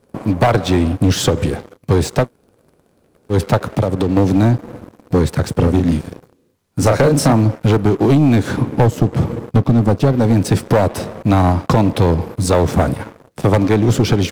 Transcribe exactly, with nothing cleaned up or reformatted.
bardziej niż sobie, bo jest tak, bo jest tak prawdomówny, bo jest tak sprawiedliwy. Zachęcam, żeby u innych osób dokonywać jak najwięcej wpłat na konto zaufania. W Ewangelii usłyszeliśmy